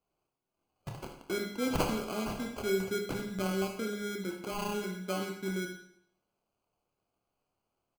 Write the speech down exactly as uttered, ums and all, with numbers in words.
Il poursuit ensuite ses études dans l'atelier de Carl von Philips.